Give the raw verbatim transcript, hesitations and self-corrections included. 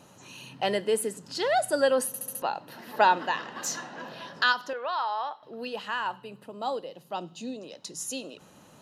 And this is just a little step up from that. After all, we have been promoted from junior to senior.